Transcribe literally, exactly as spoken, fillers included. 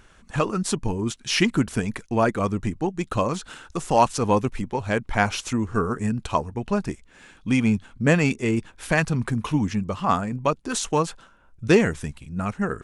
Helen supposed she could think like other people because the thoughts of other people had passed through her in tolerable plenty, leaving many a phantom conclusion behind, but this was their thinking, not hers.